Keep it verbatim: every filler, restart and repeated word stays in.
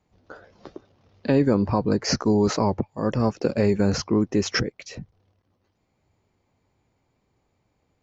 Avon Public Schools are part of the Avon School District.